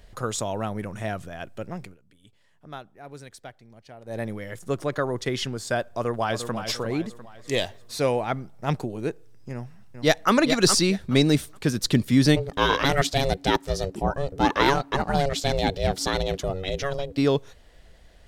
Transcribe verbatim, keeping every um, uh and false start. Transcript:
curse all around. We don't have that, but I'll give it a B. I'm not. I wasn't expecting much out of that anyway. It looked like our rotation was set otherwise, otherwise from a trade. From yeah. So I'm I'm cool with it. You know. You know. Yeah, I'm gonna yeah, give it a C, mainly because it's confusing. Uh, I understand that depth is important, but I don't. I don't really understand the idea of signing him to a major league deal.